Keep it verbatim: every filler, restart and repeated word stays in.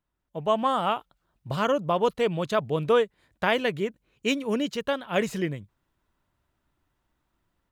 ᱳᱵᱟᱢᱟᱼᱟᱜ ᱵᱷᱟᱨᱚᱛ ᱵᱟᱵᱚᱫᱛᱮ ᱢᱚᱪᱟ ᱵᱚᱱᱫᱚᱭ ᱛᱟᱭ ᱞᱟᱹᱜᱤᱫ ᱤᱧ ᱩᱱᱤ ᱪᱮᱛᱟᱱ ᱟᱹᱲᱤᱥ ᱞᱤᱱᱟᱹᱧ ᱾